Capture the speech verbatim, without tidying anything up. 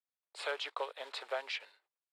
Surgical intervention.